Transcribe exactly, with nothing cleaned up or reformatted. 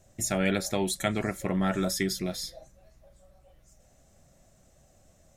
Isabel está buscando reformar las islas.